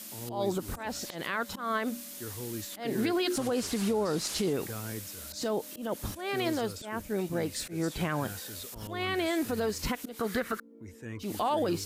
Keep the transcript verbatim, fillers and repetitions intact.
all the press and our time. Your Holy Spirit, and really it's a waste of yours too. Guides us. So, you know, plan in those bathroom breaks for your talent. Plan in for those technical difficulties you always